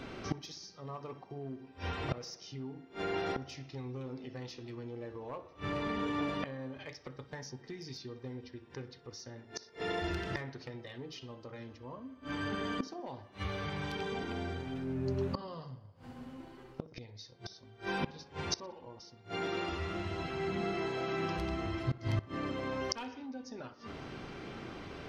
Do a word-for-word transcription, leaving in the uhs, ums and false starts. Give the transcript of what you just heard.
which is another cool uh, skill which you can learn eventually when you level up. And expert defense increases your damage with thirty percent hand-to-hand damage, not the range one, and so on. Oh, that game is awesome, just so awesome. I think that's enough.